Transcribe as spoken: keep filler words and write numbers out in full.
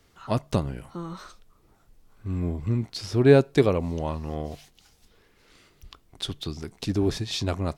あったのよ。ああもうほんとそれやってからもうあのちょっと起動 し, しなくなっ